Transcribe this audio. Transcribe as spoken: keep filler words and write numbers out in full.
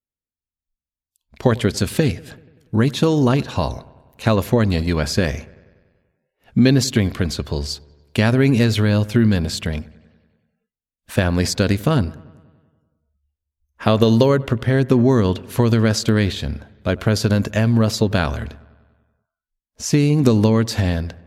Portraits of Faith, Rachel Lighthall, California, U S A. Ministering Principles, Gathering Israel Through Ministering. Family Study Fun. How the Lord Prepared the World for the Restoration, by President M. Russell Ballard. Seeing the Lord's Hand,